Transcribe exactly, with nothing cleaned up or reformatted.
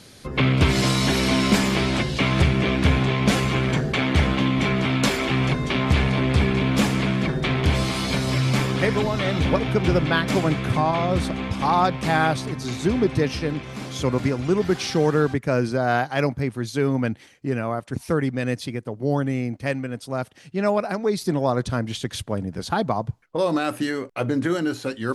Hey everyone, and welcome to the Mackel and Cause podcast. It's a Zoom edition, so it'll be a little bit shorter because uh, I don't pay for Zoom, and you know, after thirty minutes, you get the warning. ten minutes left. You know what? I'm wasting a lot of time just explaining this. Hi, Bob. Hello, Matthew. I've been doing this at your